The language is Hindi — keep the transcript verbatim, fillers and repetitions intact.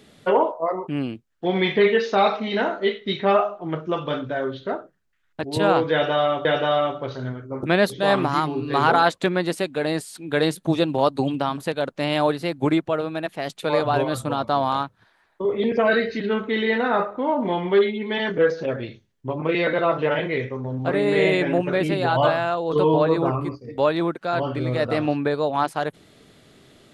वो, और हम्म। वो मीठे के साथ ही ना एक तीखा मतलब बनता है उसका। अच्छा। वो ज्यादा ज्यादा पसंद है, मतलब मैंने सुना उसको है आमटी महा बोलते हैं लोग। महाराष्ट्र में जैसे गणेश गणेश पूजन बहुत धूमधाम से करते हैं, और जैसे गुड़ी पड़वा मैंने फेस्टिवल के बहुत बारे में बहुत सुना बहुत था बहुत। वहाँ। तो इन सारी चीजों के लिए ना आपको मुंबई में बेस्ट है अभी। मुंबई अगर आप जाएंगे तो मुंबई में अरे मुंबई से गणपति याद बहुत आया, वो तो बॉलीवुड की, धूमधाम से, बॉलीवुड का बहुत दिल कहते हैं जबरदस्त। मुंबई को, वहाँ सारे